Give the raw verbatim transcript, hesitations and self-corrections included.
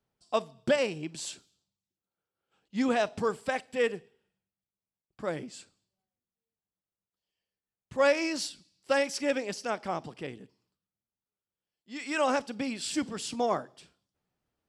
of babes, you have perfected praise. Praise, thanksgiving, it's not complicated. You, you don't have to be super smart.